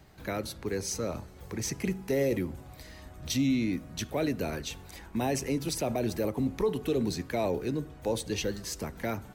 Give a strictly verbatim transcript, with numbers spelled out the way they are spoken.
marcados por, essa, por esse critério de, de qualidade. Mas entre os trabalhos dela como produtora musical, eu não posso deixar de destacar